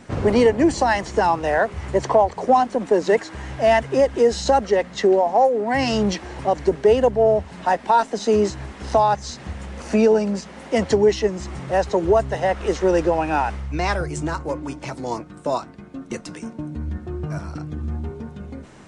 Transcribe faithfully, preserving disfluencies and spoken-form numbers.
We need a new science down there. It's called quantum physics, and it is subject to a whole range of debatable hypotheses, thoughts, feelings, intuitions as to what the heck is really going on. Matter is not what we have long thought it to be. Uh,